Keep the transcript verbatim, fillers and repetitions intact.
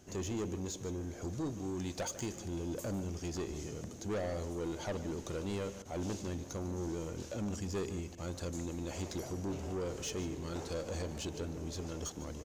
استراتيجية بالنسبة للحبوب ولتحقيق الأمن الغذائي. بالطبيعة هو الحرب الأوكرانية علمتنا لكونه الأمن الغذائي معناتها من ناحية الحبوب هو شيء معناتها أهم جدا ويلزمنا نخدموا عليه.